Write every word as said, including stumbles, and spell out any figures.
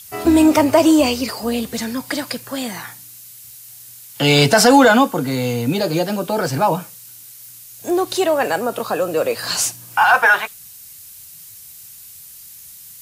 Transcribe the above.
Me encantaría ir, Joel, pero no creo que pueda. Eh, ¿Estás segura, no? Porque mira que ya tengo todo reservado, ¿eh? No quiero ganarme otro jalón de orejas. Ah, pero sí.